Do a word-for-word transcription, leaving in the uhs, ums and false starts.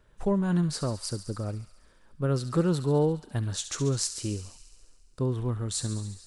Poor man himself, said the Ghazi, but as good as gold and as true as steel. Those were her similes.